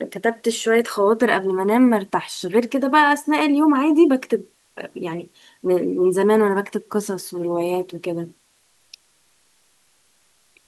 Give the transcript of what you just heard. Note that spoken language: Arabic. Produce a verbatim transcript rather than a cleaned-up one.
كتبت شوية خواطر قبل ما انام مرتاحش. غير كده بقى اثناء اليوم عادي بكتب، يعني من من زمان وانا بكتب قصص وروايات وكده.